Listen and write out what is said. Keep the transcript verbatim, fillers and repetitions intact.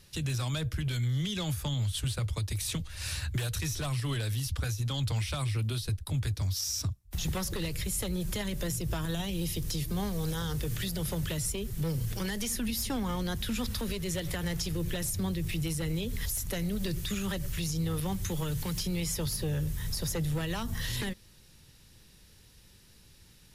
et désormais plus de mille enfants sous sa protection. Béatrice Largeau est la vice-présidente en charge de cette compétence. Je pense que la crise sanitaire est passée par là et effectivement, on a un peu plus d'enfants placés. Bon, on a des solutions, hein. On a toujours trouvé des alternatives au placement depuis des années. C'est à nous de toujours être plus innovants pour continuer sur, ce, sur cette voie-là.